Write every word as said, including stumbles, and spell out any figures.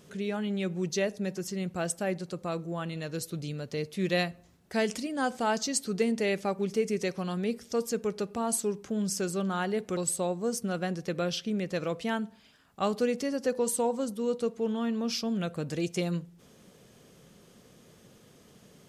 krijonin një buxhet me të cilin pastaj do të paguanin edhe studimet e tyre. Kaltrina Thaçi, studente e Fakultetit Ekonomik, thot se për të pasur punë sezonale për Kosovës në vendet e Bashkimit Evropian, autoritetet e Kosovës duhet të punojnë më shumë në këtë drejtim.